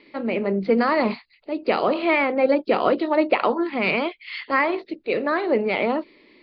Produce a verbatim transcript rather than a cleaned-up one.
Mẹ mình sẽ nói là lấy chổi ha, đây lấy chổi chứ không phải lấy chậu nữa hả. Đấy kiểu nói mình vậy á.